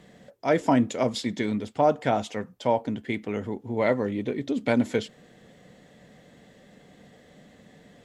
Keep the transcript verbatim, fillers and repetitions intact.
I find obviously doing this podcast or talking to people or wh- whoever, you do, it does benefit